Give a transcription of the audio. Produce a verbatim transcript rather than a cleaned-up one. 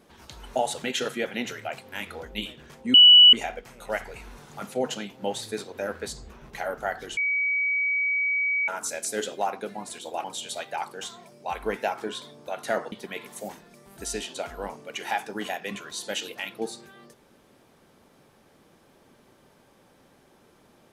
Also, make sure if you have an injury like an ankle or knee, you rehab it correctly. Unfortunately, most physical therapists, chiropractors, nonsense. There's a lot of good ones. There's a lot of ones just like doctors. A lot of great doctors, a lot of terrible. You need to make informed decisions on your own, but you have to rehab injuries, especially ankles.